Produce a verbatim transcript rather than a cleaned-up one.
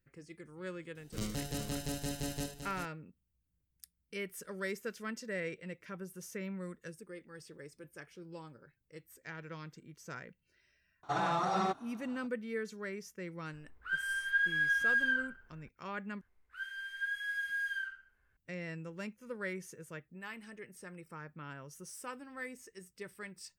because you could really get into it. Um, it's a race that's run today, and it covers the same route as the Great Mercy Race, but it's actually longer. It's added on to each side. Uh, on the even-numbered years race, they run the southern route on the odd number. And the length of the race is like nine hundred seventy-five miles. The southern race is different